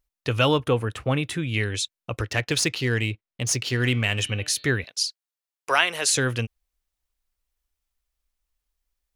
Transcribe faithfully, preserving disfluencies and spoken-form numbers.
developed over twenty-two years of protective security and security management experience. Brian has served in